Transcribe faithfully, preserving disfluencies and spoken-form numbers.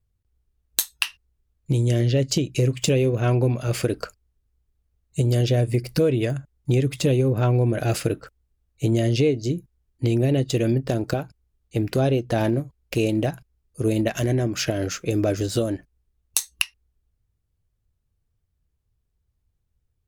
Ninyanja ki erikukirayo obuhango omu Africa? Enyanja ya Victoria niyo erikukirayo obuhango omuri Africa. Enyanja egi neingana kilomita nka emitwaro etaano kenda rwenda ana na mushanju embaju zoona.